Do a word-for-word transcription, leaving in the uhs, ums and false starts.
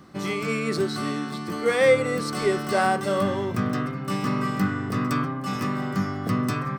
Jesus is the greatest gift I know.